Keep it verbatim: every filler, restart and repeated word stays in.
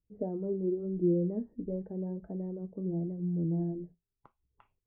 Ssaamu emirundi ena zenkanankana amakumi ana mu munaana.